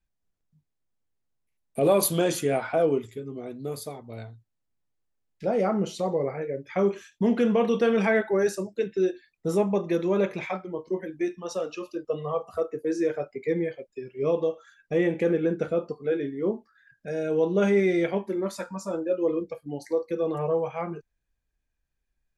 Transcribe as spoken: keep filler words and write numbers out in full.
خلاص ماشي، هحاول كده مع انها صعبة يعني. لا يا عم مش صعبة ولا حاجة، انت حاول. ممكن برضو تعمل حاجة كويسة، ممكن ت- تظبط جدولك لحد ما تروح البيت. مثلا شفت انت النهاردة خدت فيزياء، خدت كيمياء، خدت رياضة، ايا كان اللي انت خدته خلال اليوم. آه والله حط لنفسك مثلا جدول وانت في المواصلات كده، انا هروح اعمل